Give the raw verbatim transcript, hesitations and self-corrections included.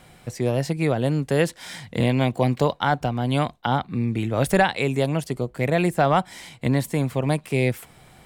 ciudades equivalentes en cuanto a tamaño a Bilbao. Este era el diagnóstico que realizaba en este informe que